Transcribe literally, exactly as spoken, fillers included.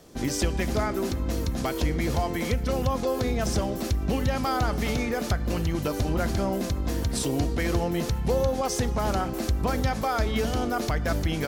E seu teclado bate-me hobby entrou logo em ação. Mulher Maravilha, Taconilda, Furacão, Super-Homem voa sem parar. Vanha Baiana, pai da pinga,